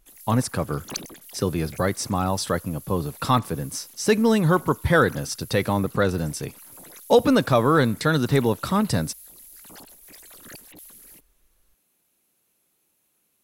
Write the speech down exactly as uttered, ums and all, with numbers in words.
On its cover, Sylvia's bright smile striking a pose of confidence, signaling her preparedness to take on the presidency. Open the cover and turn to the table of contents.